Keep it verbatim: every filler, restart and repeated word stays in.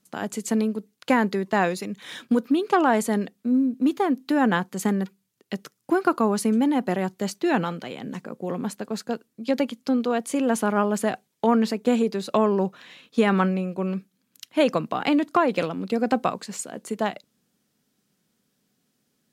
että sitten se niin kuin kääntyy täysin. Mutta minkälaisen, m- miten työ näette sen, että, että kuinka kauan siinä menee periaatteessa työnantajien näkökulmasta, koska jotenkin tuntuu, että sillä saralla se on se kehitys ollut hieman niin kuin heikompaa. Ei nyt kaikilla, mutta joka tapauksessa, että sitä